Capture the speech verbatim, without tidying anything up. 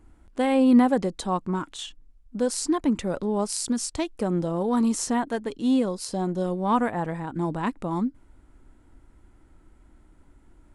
They never did talk much. The snapping turtle was mistaken, though, when he said that the eels and the water adder had no backbone.